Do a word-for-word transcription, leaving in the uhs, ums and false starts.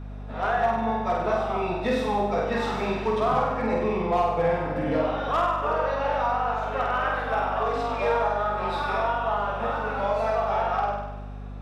का लक्ष्मी जिस्मों का जिस्मी कुछ फर्क नहीं माँ बहन दिया।